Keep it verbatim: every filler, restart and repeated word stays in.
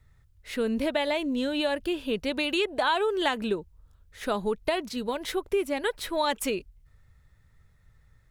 সন্ধেবেলায় নিউ ইয়র্কে হেঁটে বেড়িয়ে দারুণ লাগল। শহরটার জীবনশক্তি যেন ছোঁয়াচে!